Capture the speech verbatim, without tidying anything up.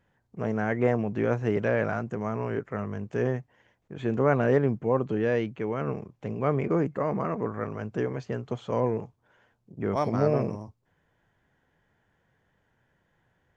no hay nada que me motive a seguir adelante, mano. Yo realmente, yo siento que a nadie le importo ya y que bueno, tengo amigos y todo, mano, pero realmente yo me siento solo. Yo es Oh, mano, como, no.